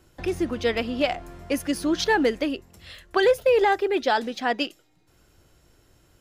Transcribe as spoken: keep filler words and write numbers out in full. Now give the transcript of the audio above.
से गुजर रही है। इसकी सूचना मिलते ही पुलिस ने इलाके में जाल बिछा दी।